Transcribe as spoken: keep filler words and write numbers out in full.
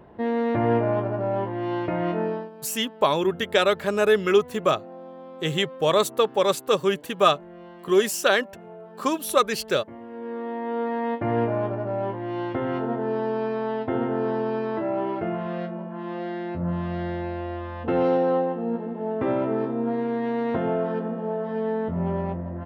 C ପାଉଁରୁଟି କାରଖାନାରେ ମିଳୁଥିବା ଏହି ପରସ୍ତ ପରସ୍ତ ହୋଇଥିବା କ୍ରୋଇସାଣ୍ଟ ଖୁବ୍ ସ୍ୱାଦିଷ୍ଟ।